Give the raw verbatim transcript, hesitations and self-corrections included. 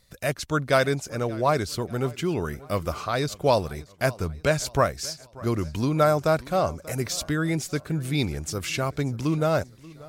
expert guidance, and a wide assortment of jewelry of the highest quality at the best price. Go to Blue Nile dot com and experience the convenience of shopping Blue Nile.